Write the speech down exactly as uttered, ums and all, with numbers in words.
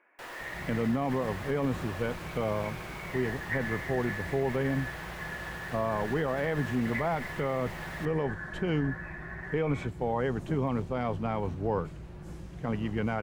And the number of illnesses that uh, we had reported before then, uh, we are averaging about uh, a little over two illnesses for every two hundred thousand hours worked. To kind of give you an idea.